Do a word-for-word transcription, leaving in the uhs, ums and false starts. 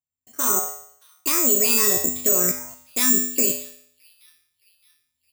called. Allie ran out of the store, down the street.